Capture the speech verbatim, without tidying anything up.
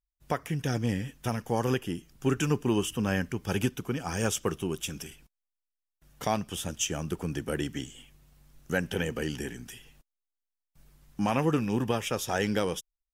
పక్కింటామె తన కోడలికి పురిటినొప్పులు వస్తున్నాయంటూ పరిగెత్తుకుని ఆయాసపడుతూ వచ్చింది. కాన్పు సంచి అందుకుంది బడీబీ. వెంటనే బయలుదేరింది. మనవడు నూరు భాష సాయంగా వస్తు